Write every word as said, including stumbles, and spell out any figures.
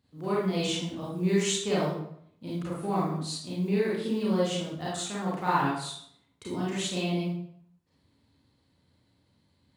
subordination of mere skill in performance and mere accumulation of external products to understanding